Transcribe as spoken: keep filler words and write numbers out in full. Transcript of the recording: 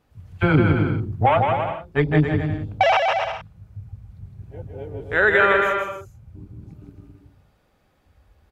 two, one, ignition. Here it goes.